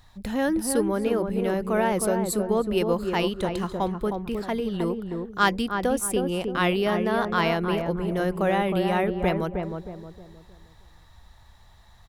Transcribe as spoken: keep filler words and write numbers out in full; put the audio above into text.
অধ্যয়ন সুমনে অভিনয় কৰা এজন যুৱ ব্যৱসায়ী তথা সম্পত্তিশালী লোক আদিত্য সিঙে আৰিয়ানা আয়ামে অভিনয় কৰা ৰিয়াৰ প্ৰেমত